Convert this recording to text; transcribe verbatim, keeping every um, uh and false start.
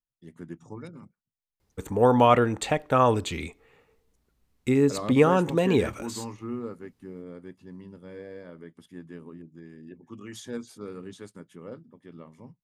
Il y a que des problèmes. With more modern technology is Alors après, je beyond pense qu'il y a many des of gros us. enjeux avec, heu, avec les minerais, avec parce qu'il y a des re il y a des il y a beaucoup de richesses, heu, richesses naturelles, donc il y a de l'argent.